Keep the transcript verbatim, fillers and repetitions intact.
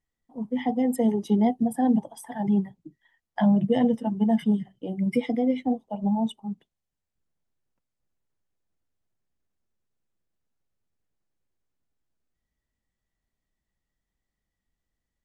وفي حاجات زي الجينات مثلا بتأثر علينا، أو البيئة اللي اتربينا فيها، يعني دي حاجات احنا مختارناهاش برضه.